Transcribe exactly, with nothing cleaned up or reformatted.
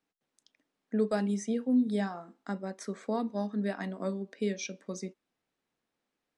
Globalisierung ja, aber zuvor brauchen wir eine europäische Position.